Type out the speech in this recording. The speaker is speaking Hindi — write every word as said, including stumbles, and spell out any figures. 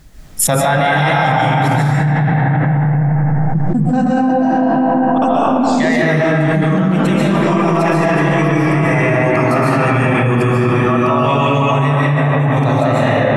सताने